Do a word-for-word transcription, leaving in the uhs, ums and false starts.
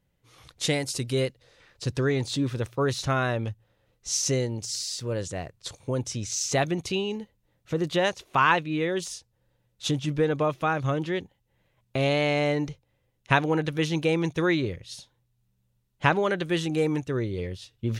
chance to get to three and two for the first time since, what is that, twenty seventeen for the Jets? Five years since you've been above five hundred, and haven't won a division game in three years. Haven't won a division game in three years. You've